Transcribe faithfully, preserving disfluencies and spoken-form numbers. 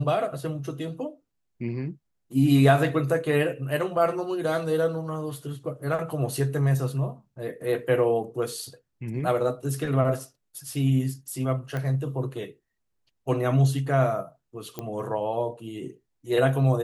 bar hace mucho tiempo Ujú. y haz de cuenta que era, era un bar no muy grande, eran una, dos, tres, cuatro, eran como siete mesas, ¿no? Eh, eh, pero pues la Ujú. verdad es que el bar sí, sí iba mucha gente porque ponía música pues como rock y, y era como